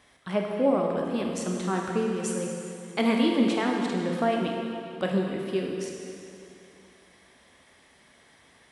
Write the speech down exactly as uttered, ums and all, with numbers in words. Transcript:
I had quarreled with him some time previously, and had even challenged him to fight me, but he refused.